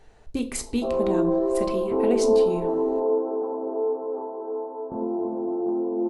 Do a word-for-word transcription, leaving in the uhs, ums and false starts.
Speak, speak, madame, said he, I listen to you.